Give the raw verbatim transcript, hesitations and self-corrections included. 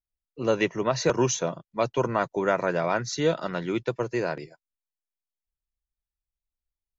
La diplomàcia russa va tornar a cobrar rellevància en la lluita partidària.